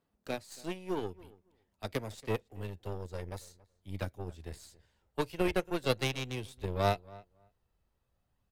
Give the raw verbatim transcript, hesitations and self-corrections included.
が水曜日、明けましておめでとうございます。飯田浩司です。お日の飯田浩司のデイリーニュースでは、